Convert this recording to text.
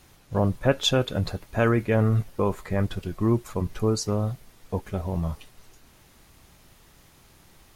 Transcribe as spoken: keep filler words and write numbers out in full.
Ron Padgett and Ted Berrigan both came to the group from Tulsa, Oklahoma.